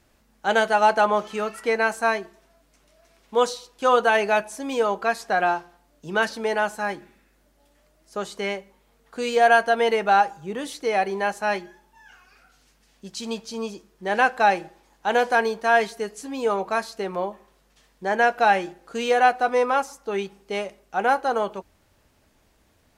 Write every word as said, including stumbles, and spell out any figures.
あなた方も気をつけなさい。もし兄弟が罪を犯したら戒めなさい。そして悔い改めれば許してやりなさい。一日に七回あなたに対して罪を犯しても、七回悔い改めますと言ってあなたのとこ